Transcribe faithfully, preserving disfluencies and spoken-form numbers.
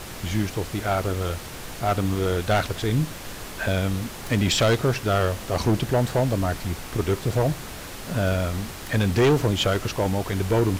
Die zuurstof die ademen, ademen we dagelijks in. Um, en die suikers, daar, daar groeit de plant van, daar maakt hij producten van. Um, en een deel van die suikers komen ook in de bodem